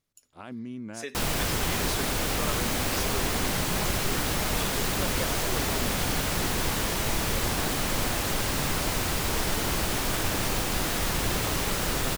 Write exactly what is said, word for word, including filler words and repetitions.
I mean that. C'est